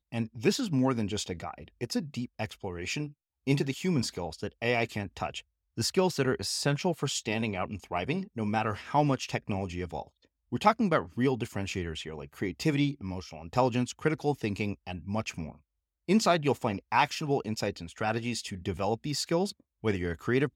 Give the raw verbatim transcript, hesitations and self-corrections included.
And this is more than just a guide. It's a deep exploration into the human skills that A I can't touch, the skills that are essential for standing out and thriving, no matter how much technology evolves. We're talking about real differentiators here, like creativity, emotional intelligence, critical thinking, and much more. Inside, you'll find actionable insights and strategies to develop these skills, whether you're a creative